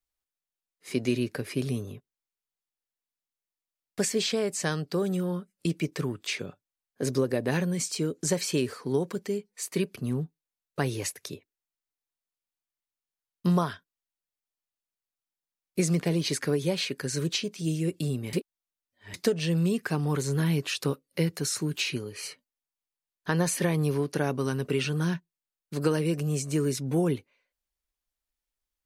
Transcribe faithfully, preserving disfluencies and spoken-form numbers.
Федерико Феллини. Посвящается Антонио и Петруччо с благодарностью за все их хлопоты, стряпню, поездки. Ма. Из металлического ящика звучит ее имя. В тот же миг Амор знает, что это случилось. Она с раннего утра была напряжена, в голове гнездилась боль.